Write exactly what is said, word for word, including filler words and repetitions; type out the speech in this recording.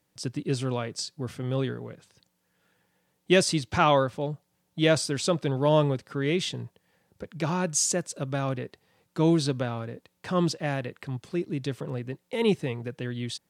that the Israelites were familiar with. Yes, he's powerful. Yes, there's something wrong with creation, but God sets about it, goes about it, comes at it completely differently than anything that they're used to.